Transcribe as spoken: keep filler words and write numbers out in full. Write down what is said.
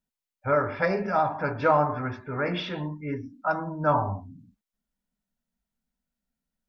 Her fate after John's restoration is unknown.